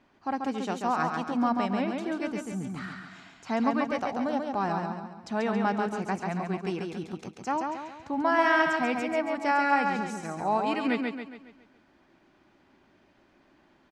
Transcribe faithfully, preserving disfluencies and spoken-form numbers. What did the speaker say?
허락해 주셔서 아기 도마뱀을 키우게 됐습니다. 잘 먹을 때 너무 예뻐요. 저희 엄마도 제가 잘 먹을 때 이렇게 이쁘겠죠? 도마야 잘 지내보자 해주셨어요. 어, 이름을